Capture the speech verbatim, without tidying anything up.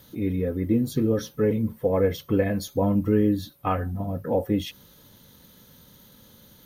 area within Silver Spring Forest Glen's boundaries are not official.